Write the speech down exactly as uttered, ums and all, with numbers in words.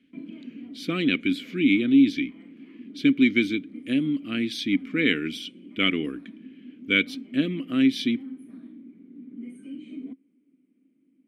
Sign-up is free and easy. Simply visit M I C prayers dot org. That's M I C